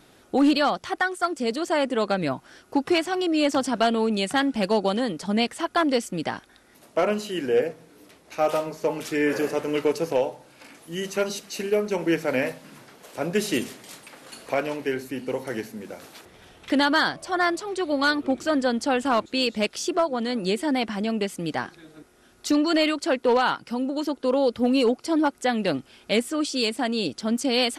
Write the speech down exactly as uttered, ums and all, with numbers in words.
오히려 타당성 재조사에 들어가며 국회 상임위에서 잡아놓은 예산 백억 원은 전액 삭감됐습니다. 빠른 시일 내에 타당성 재조사 등을 거쳐서 이천십칠 년 정부 예산에 반드시 반영될 수 있도록 하겠습니다. 그나마 천안 청주공항 복선전철 사업비 백십억 원은 예산에 반영됐습니다. 중부내륙철도와 경부고속도로 동이 옥천 확장 등 에스오씨 예산이 전체의